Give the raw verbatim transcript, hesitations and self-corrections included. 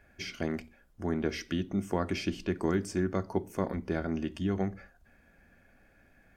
beschränkt, wo in der späten Vorgeschichte Gold, Silber, Kupfer und deren Legierung